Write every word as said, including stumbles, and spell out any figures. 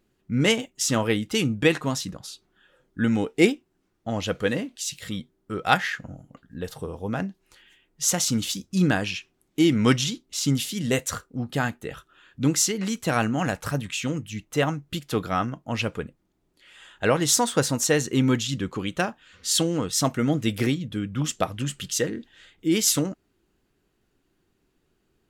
Mais c'est en réalité une belle coïncidence. Le mot « e » en japonais, qui s'écrit E H en lettres romanes, ça signifie image. Et moji signifie lettre ou caractère. Donc c'est littéralement la traduction du terme pictogramme en japonais. Alors les cent soixante-seize emojis de Kurita sont simplement des grilles de douze par douze pixels et sont